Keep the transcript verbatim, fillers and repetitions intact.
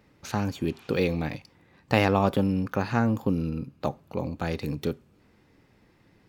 สร้างชีวิตตัวเองใหม่แต่อย่ารอจนกระทั่งคุณตกลงไปถึงจุด